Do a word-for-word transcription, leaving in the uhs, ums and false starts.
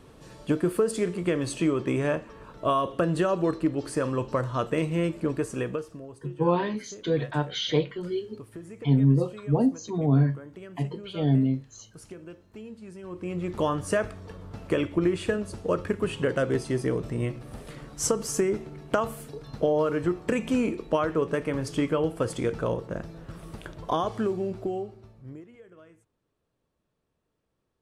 जो कि first year की केमिस्ट्री होती है, पंजाब बोर्ड की बुक से हम लोग पढ़ाते हैं क्योंकि syllabus most. The boy stood up shakily and looked once more at the pyramids. उसके अंदर तीन चीज़ें होती हैं जी, कॉन्सेप्ट, कैलकुलेशंस और फिर कुछ डेटाबेस चीज़ें होती हैं। सबसे टफ और जो ट्रिकी पार्ट होता है केमिस्ट्री का वो फर्स्ट ईयर का होता है। आप लोगों को